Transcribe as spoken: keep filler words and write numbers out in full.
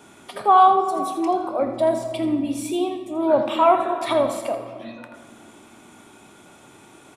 Clouds of smoke or dust can be seen through a powerful telescope.